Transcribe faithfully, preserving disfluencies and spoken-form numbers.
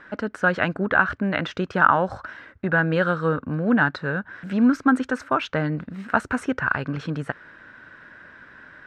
Solch ein Gutachten entsteht ja auch über mehrere Monate. Wie muss man sich das vorstellen? Was passiert da eigentlich in dieser